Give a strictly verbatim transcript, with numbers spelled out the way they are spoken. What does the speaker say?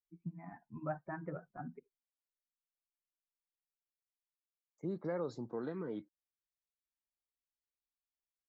Piscina bastante, bastante. Sí, claro, sin problema. Y